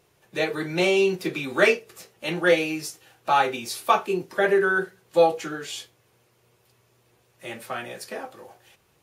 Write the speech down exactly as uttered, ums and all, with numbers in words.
that remain to be raped and raised by these fucking predator vultures and finance capital.